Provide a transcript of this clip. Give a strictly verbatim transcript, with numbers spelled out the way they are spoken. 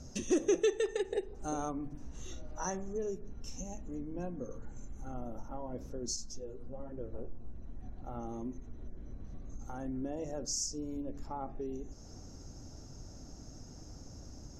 um, I really can't remember uh, how I first uh, learned of it. Um, I may have seen a copy